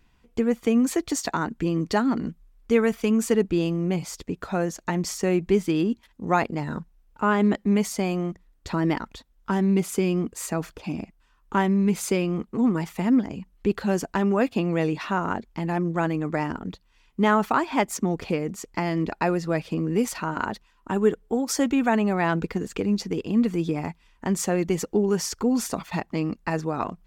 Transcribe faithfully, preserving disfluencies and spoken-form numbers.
There are things that just aren't being done. There are things that are being missed because I'm so busy right now. I'm missing time out. I'm missing self-care. I'm missing oh, my family because I'm working really hard and I'm running around. Now, if I had small kids and I was working this hard, I would also be running around because it's getting to the end of the year. And so there's all the school stuff happening as well.